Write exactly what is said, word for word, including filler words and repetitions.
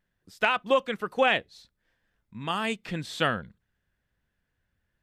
Stop looking for Quez. My concern